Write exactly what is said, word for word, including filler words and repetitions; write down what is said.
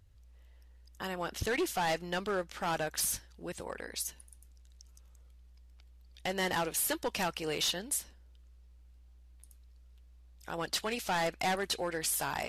And I want thirty-five number of products with orders. And then out of simple calculations, I want twenty-five average order size.